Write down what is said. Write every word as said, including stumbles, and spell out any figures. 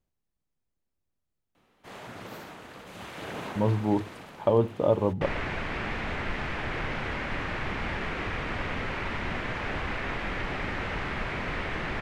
مظبوط. حاول تقرب بقى.